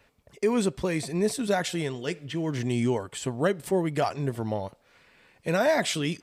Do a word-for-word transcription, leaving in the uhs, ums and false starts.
It was a place, and this was actually in Lake George, New York, so right before we got into Vermont. And I actually